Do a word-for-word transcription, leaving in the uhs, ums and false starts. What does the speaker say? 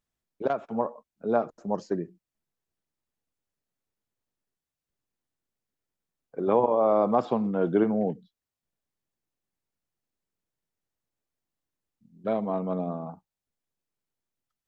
لا في مر... لا في مارسيليا. اللي هو ماسون جرين وود. لا ما ما انا